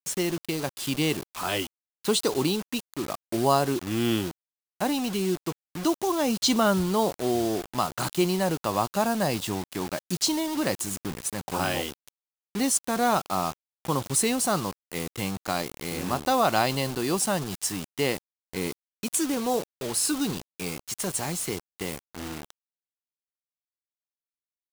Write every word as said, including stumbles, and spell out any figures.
セール系が切れる、はい、そしてオリンピックが終わる、うん、ある意味で言うとどこが一番の、まあ、崖になるかわからない状況がいちねんぐらい続くんですね、今後、はい、ですからあこの補正予算の、えー、展開、えーうん、または来年度予算について、えー、いつでもすぐに、えー、実は財政って、うん